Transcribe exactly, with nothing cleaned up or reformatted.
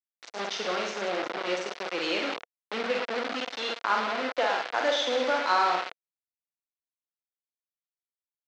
com mutirões no, no mês de fevereiro, em virtude de que há muita, cada chuva, há